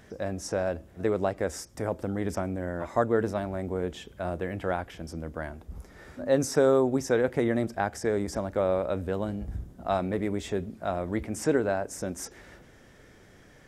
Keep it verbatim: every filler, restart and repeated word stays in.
and said they would like us to help them redesign their hardware design language, uh, their interactions, and their brand. And so we said, okay, your name's Axio, you sound like a, a villain. Uh, maybe we should uh, reconsider that, since